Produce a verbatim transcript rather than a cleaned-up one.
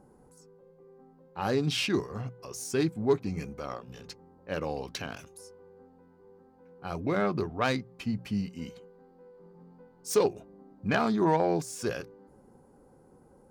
I ensure a safe working environment at all times. I wear the right P P E. So, now you're all set